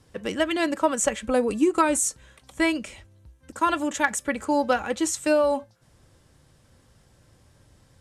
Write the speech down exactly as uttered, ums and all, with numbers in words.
But let me know in the comments section below what you guys think. The carnival track's pretty cool, but I just feel